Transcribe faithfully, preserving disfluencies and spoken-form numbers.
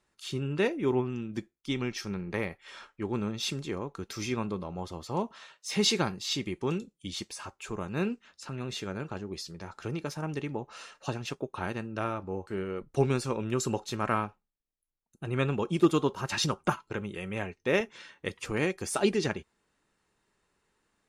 긴데 요런 느낌을 주는데 요거는 심지어 그 두 시간도 넘어서서 세 시간 십이 분 이십사 초라는 상영 시간을 가지고 있습니다. 그러니까 사람들이 뭐 화장실 꼭 가야 된다, 뭐 그 보면서 음료수 먹지 마라, 아니면은 뭐 이도저도 다 자신 없다 그러면 예매할 때 애초에 그 사이드 자리